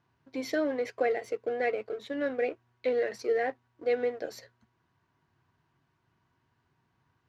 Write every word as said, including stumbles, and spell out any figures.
Bautizó una escuela secundaria con su nombre en la ciudad de Mendoza.